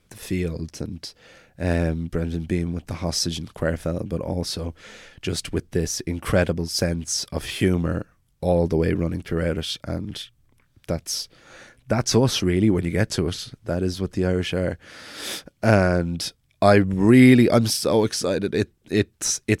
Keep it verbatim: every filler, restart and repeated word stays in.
the field, and um, Brendan being with the hostage in Querfell, but also just with this incredible sense of humour all the way running throughout it. And that's that's us really when you get to it. That is what the Irish are. And I really, I'm so excited. It it's it's